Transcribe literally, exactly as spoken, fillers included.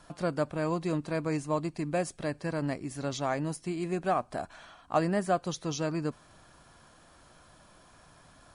Smatra da preludijum treba izvoditi bez preterane izražajnosti i vibrata, ali ne zato što želi da